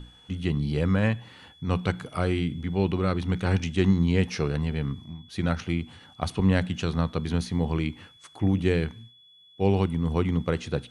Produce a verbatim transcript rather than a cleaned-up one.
deň jeme, no tak aj by bolo dobré, aby sme každý deň niečo, ja neviem, si našli aspoň nejaký čas na to, aby sme si mohli v kľude pol hodinu, hodinu prečítať